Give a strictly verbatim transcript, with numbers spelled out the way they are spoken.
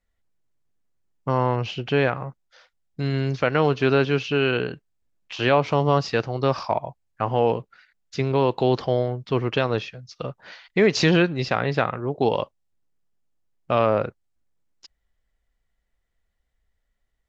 嗯，是这样。嗯，反正我觉得就是只要双方协同的好，然后经过沟通做出这样的选择，因为其实你想一想，如果呃